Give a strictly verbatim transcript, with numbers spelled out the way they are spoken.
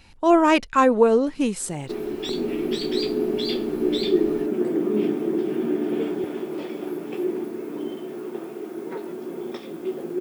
"All right, I will," he said.